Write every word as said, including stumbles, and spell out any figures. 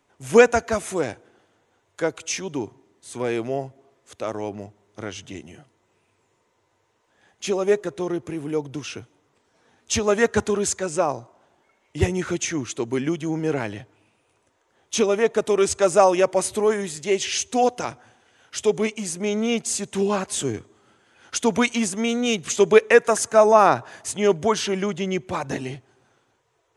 в это кафе, как к чуду своему второму рождению. Человек, который привлек души. Человек, который сказал: я не хочу, чтобы люди умирали. Человек, который сказал: я построю здесь что-то, чтобы изменить ситуацию, чтобы изменить, чтобы эта скала, с нее больше люди не падали.